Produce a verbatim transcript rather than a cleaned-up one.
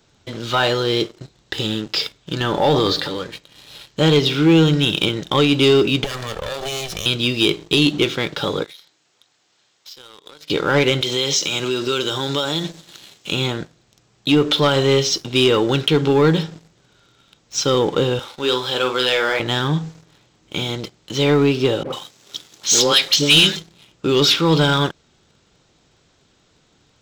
violet, pink, you know, all those colors. That is really neat, and all you do, you download all these, and you get eight different colors. So let's get right into this, and we'll go to the home button, and you apply this via Winterboard. So uh, we'll head over there right now, and there we go. Select theme. We will scroll down.